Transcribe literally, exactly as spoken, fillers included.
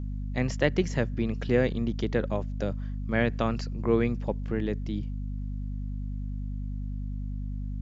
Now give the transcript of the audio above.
and statistics have been a clear indicator of the marathon's growing popularity.